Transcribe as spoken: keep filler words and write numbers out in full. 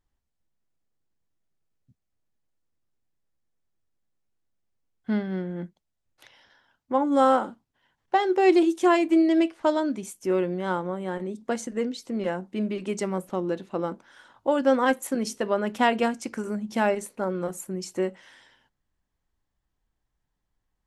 Hmm. Valla ben böyle hikaye dinlemek falan da istiyorum ya, ama yani ilk başta demiştim ya, Binbir Gece Masalları falan. Oradan açsın işte, bana Kergahçı Kızın hikayesini anlatsın işte.